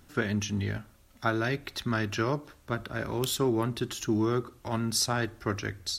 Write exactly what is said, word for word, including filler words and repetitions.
engineer. I liked my job, but I also wanted to work on side projects.